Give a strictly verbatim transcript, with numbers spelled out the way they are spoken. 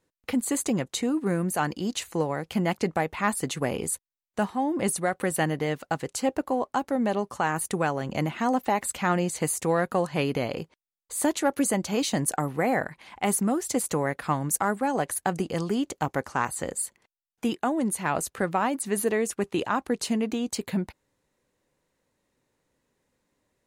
Consisting of two rooms on each floor connected by passageways, the home is representative of a typical upper-middle-class dwelling in Halifax County's historical heyday. Such representations are rare, as most historic homes are relics of the elite upper classes. The Owens House provides visitors with the opportunity to compare